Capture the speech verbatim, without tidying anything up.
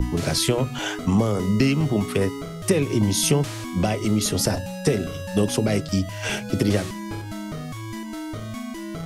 communication mandem pour me faire telle émission, bah émission ça telle. Donc son bail qui qui déjà